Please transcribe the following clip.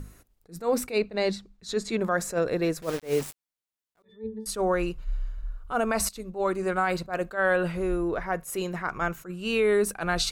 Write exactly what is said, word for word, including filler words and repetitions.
There's no escaping it. It's just universal. It is what it is. I was reading a story on a messaging board the other night about a girl who had seen the Hat Man for years, and as she